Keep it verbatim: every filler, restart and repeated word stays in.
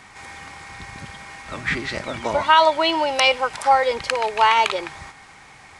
Oh, she's having a ball. For Halloween, we made her cart into a wagon.